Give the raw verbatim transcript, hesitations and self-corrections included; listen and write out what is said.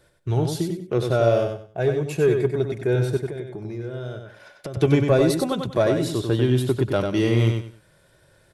No, sí, o sea, hay mucho de qué platicar acerca de comida, tanto en mi país como en tu país. O sea, yo he visto que también